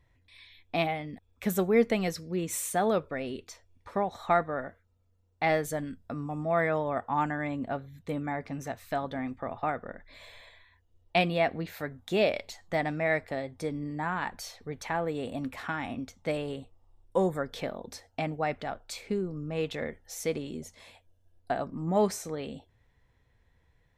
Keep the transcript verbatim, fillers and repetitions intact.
And because the weird thing is we celebrate Pearl Harbor as an, a memorial or honoring of the Americans that fell during Pearl Harbor. And yet we forget that America did not retaliate in kind. They overkilled and wiped out two major cities, uh, mostly